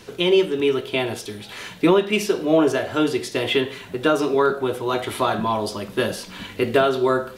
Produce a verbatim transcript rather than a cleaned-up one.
Any of the Miele canisters. The only piece that won't is that hose extension. It doesn't work with electrified models like this. It does work